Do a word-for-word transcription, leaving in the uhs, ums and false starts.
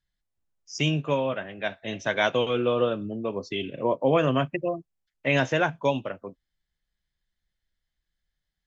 Cinco horas en, gas- en sacar todo el oro del mundo posible. O, o bueno, más que todo, en hacer las compras, porque